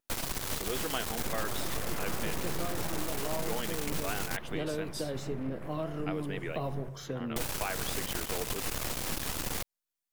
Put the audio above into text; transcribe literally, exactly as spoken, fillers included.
So those are my home parks. I've been going to Kings Island actually since I was maybe like, I don't know, five or six years old.